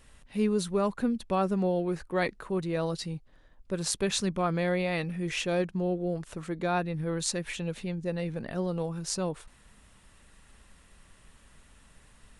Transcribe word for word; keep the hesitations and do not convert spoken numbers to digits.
He was welcomed by them all with great cordiality, but especially by Marianne, who showed more warmth of regard in her reception of him than even Eleanor herself.